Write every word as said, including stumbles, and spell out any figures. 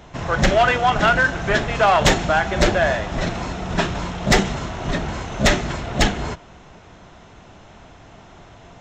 for two thousand one hundred fifty dollars back in the day.